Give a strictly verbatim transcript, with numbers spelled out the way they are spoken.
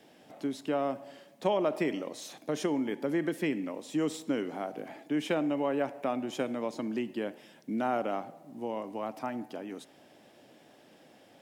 Du ska tala till oss personligt där vi befinner oss just nu, Herre. Du känner våra hjärtan, du känner vad som ligger nära våra tankar just.